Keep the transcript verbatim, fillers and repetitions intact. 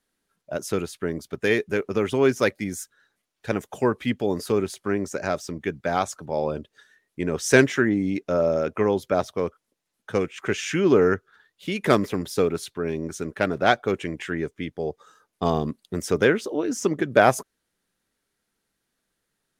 at Soda Springs, but they, they there's always like these kind of core people in Soda Springs that have some good basketball. And, you know, Century uh, girls basketball coach Chris Schuler, he comes from Soda Springs and kind of that coaching tree of people. Um, and so there's always some good basketball.